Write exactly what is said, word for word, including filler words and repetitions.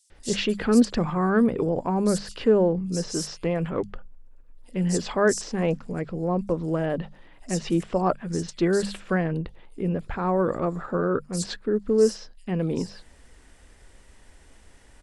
If she comes to harm, it will almost kill Missus Stanhope. And his heart sank like a lump of lead as he thought of his dearest friend in the power of her unscrupulous enemies.